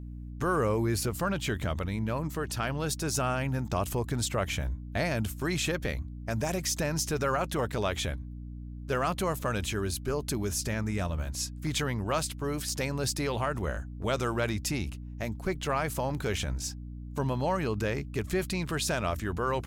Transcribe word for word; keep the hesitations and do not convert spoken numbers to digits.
Burrow is a furniture company known for timeless design and thoughtful construction, and free shipping, and that extends to their outdoor collection. Their outdoor furniture is built to withstand the elements, featuring rust-proof stainless steel hardware, weather-ready teak, and quick-dry foam cushions. For Memorial Day, get fifteen percent off your Burrow